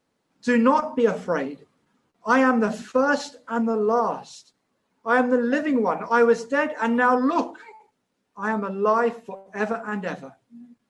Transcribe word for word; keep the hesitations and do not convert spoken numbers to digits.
Do not be afraid. I am the first and the last. I am the living one. I was dead, and now look, I am alive forever and ever,